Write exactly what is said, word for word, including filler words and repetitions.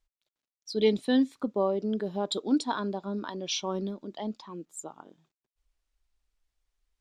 Zu den fünf Gebäuden gehörte unter anderem eine Scheune und ein Tanzsaal.